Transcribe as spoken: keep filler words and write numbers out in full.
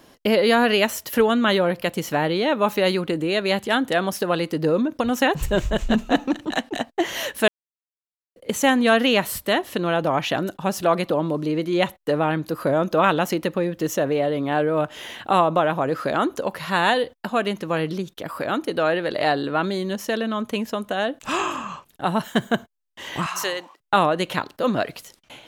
Jag har rest från Mallorca till Sverige. Varför jag gjorde det vet jag inte. Jag måste vara lite dum på något sätt. För sen jag reste för några dagar sedan har slagit om och blivit jättevarmt och skönt. Och alla sitter på uteserveringar och ja, bara har det skönt. Och här har det inte varit lika skönt. Idag är det väl elva minus eller någonting sånt där. Ja. Wow. Så, ja, det är kallt och mörkt.